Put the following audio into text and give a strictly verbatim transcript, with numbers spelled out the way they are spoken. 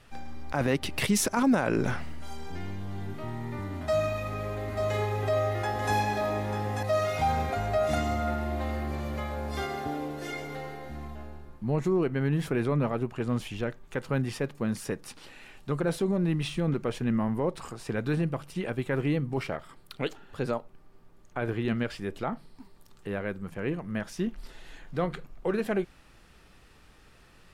avec Chris Arnall. Bonjour et bienvenue sur les ondes de Radio Présence Figeac quatre-vingt-dix-sept point sept. Donc la seconde émission de Passionnément Vôtre, c'est la deuxième partie avec Adrien Bochard. Oui, présent. Adrien, merci d'être là. Et arrête de me faire rire, merci. Donc, au lieu de faire le...